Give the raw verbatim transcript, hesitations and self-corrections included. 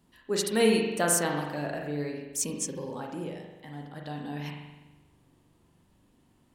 Which to me does sound like a, a very sensible idea, and I, I don't know how